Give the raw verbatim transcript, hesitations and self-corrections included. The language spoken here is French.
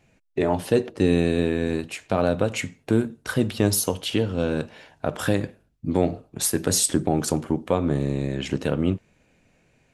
Et en fait, euh, tu pars là-bas, tu peux très bien sortir. euh, après, bon, je sais pas si c'est le bon exemple ou pas, mais je le termine.